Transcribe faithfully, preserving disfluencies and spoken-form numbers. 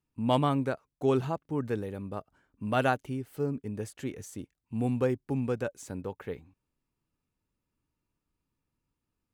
ꯃꯃꯥꯡꯗ ꯀꯣꯜꯍꯥꯄꯨꯔꯗ ꯂꯩꯔꯝꯕ Marathi film industry ꯑꯁꯤ ꯃꯨꯝꯕꯥꯏ ꯄꯨꯝꯕꯗ ꯁꯟꯗꯣꯛꯈ꯭ꯔꯦ꯫